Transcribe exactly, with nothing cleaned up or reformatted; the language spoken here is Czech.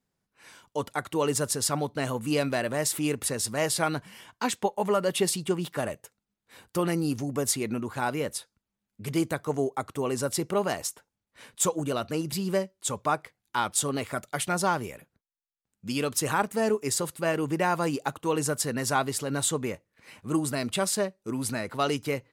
Od aktualizace samotného VMware vSphere přes vSAN až po ovladače síťových karet. To není vůbec jednoduchá věc. Kdy takovou aktualizaci provést? Co udělat nejdříve, co pak a co nechat až na závěr? Výrobci hardwaru i softwaru vydávají aktualizace nezávisle na sobě. V různém čase, různé kvalitě